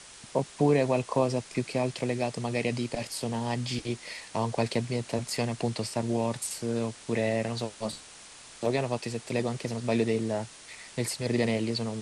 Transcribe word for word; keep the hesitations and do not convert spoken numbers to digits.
Oppure qualcosa più che altro legato magari a dei personaggi, a un qualche ambientazione appunto Star Wars, oppure non so, so che hanno fatto i sette Lego anche se non sbaglio del, del Signore degli Anelli, sono